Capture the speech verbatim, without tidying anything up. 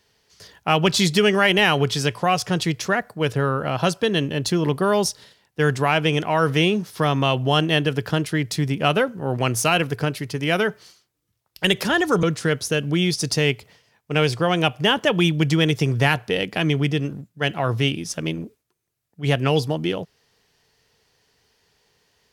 uh, what she's doing right now, which is a cross-country trek with her uh, husband and, and two little girls. They're driving an R V from uh, one end of the country to the other, or one side of the country to the other. And it kind of are road trips that we used to take when I was growing up. Not that we would do anything that big. I mean, we didn't rent R Vs. I mean, we had an Oldsmobile.